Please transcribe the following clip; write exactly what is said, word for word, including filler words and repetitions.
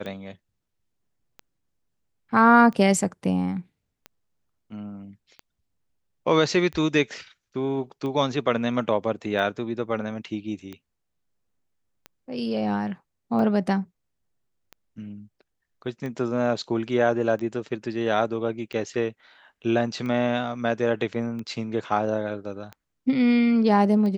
करेंगे। हाँ, कह सकते हैं। हम्म। और वैसे भी तू देख, तू तू कौन सी पढ़ने में टॉपर थी यार, तू भी तो पढ़ने में ठीक ही थी। सही है यार। और बता। हम्म। कुछ नहीं, तूने स्कूल की याद दिला दी तो फिर तुझे याद होगा कि कैसे लंच में मैं तेरा टिफिन छीन के खा जा करता था। हम्म, याद है मुझे।